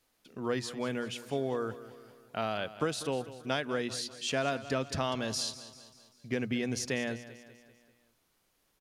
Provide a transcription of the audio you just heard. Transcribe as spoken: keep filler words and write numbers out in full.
race winners for uh, Bristol night race. Shout out Doug Thomas, going to be in the stands.